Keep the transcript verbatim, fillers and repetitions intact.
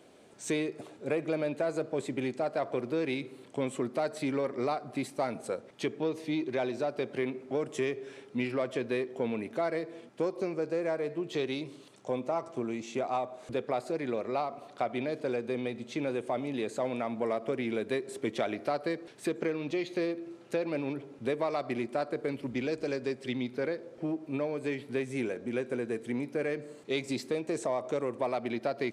Se reglementează posibilitatea acordării consultațiilor la distanță, ce pot fi realizate prin orice mijloace de comunicare, tot în vederea reducerii contactului și a deplasărilor la cabinetele de medicină de familie sau în ambulatoriile de specialitate, se prelungește termenul de valabilitate pentru biletele de trimitere cu nouăzeci de zile, biletele de trimitere existente sau a căror valabilitate